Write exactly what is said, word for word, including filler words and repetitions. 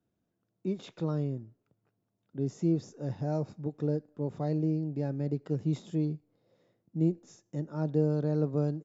each client receives a health booklet profiling their medical history needs and other relevant